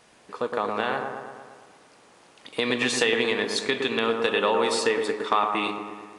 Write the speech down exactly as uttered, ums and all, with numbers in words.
Click on that. Image is saving, and it's good to note that it always saves a copy